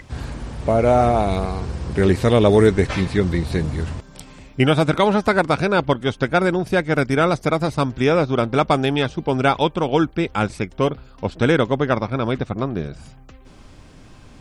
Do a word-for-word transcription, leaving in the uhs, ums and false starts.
para realizar las labores de extinción de incendios. Y nos acercamos hasta Cartagena porque Ostecar denuncia que retirar las terrazas ampliadas durante la pandemia supondrá otro golpe al sector hostelero. COPE Cartagena, Maite Fernández.